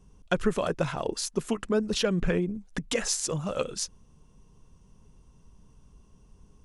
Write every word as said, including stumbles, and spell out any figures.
I provide the house, the footmen, the champagne. The guests are hers.